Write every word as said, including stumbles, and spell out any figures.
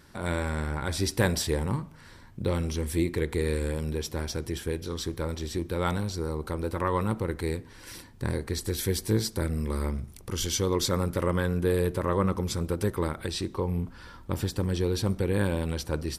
eh, assistència, no? Doncs, en fi, crec que hem d'estar satisfets els ciutadans i ciutadanes del Camp de Tarragona perquè aquestes festes, tant la processó del Sant Enterrament de Tarragona com Santa Tecla, així com la Festa Major de Sant Pere, han estat